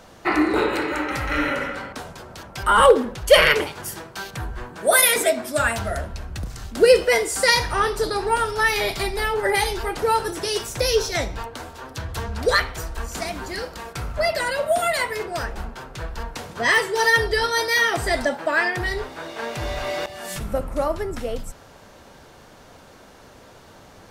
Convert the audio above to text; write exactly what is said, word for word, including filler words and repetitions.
Oh, damn it! What is it, driver? We've been sent onto the wrong line and now we're heading for Crovin's Gate Station. What? Said Duke. We gotta warn everyone. That's what I'm doing now, said the fireman. The Crovin's Gate